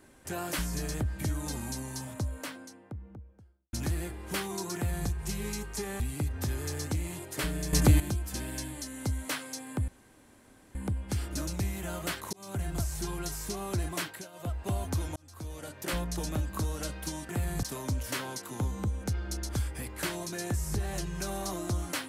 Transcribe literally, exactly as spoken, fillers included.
tasse più, neppure di te, di te, di te, di te. Non mirava il cuore ma solo il sole, mancava poco ma ancora troppo, ma ancora tu credo un gioco, è come se non